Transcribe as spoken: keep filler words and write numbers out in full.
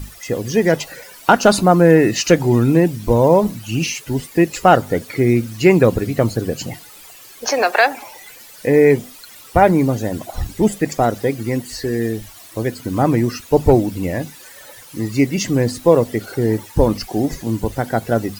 się odżywiać. A czas mamy szczególny, bo dziś tłusty czwartek. Dzień dobry, witam serdecznie. Dzień dobry. Pani Marzeno, tłusty czwartek, więc powiedzmy mamy już popołudnie. Zjedliśmy sporo tych pączków, bo taka tradycja